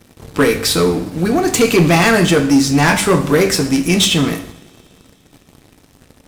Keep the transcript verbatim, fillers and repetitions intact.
break. So we want to take advantage of these natural breaks of the instrument.